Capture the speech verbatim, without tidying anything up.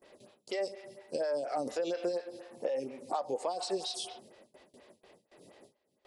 και ε, αν θέλετε ε, αποφάσεις